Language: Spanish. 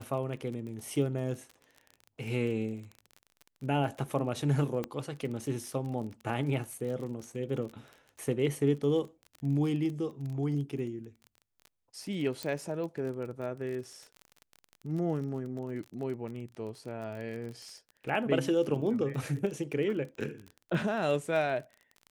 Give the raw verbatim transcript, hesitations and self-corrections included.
fauna que me mencionas. Eh, nada, estas formaciones rocosas que no sé si son montañas, cerros, no sé, pero se ve, se ve todo muy lindo, muy increíble. Sí, o sea, es algo que de verdad es muy, muy, muy, muy bonito. O sea, es Claro, parece de otro bellísimo de mundo. ver. Es increíble. Ajá, o sea,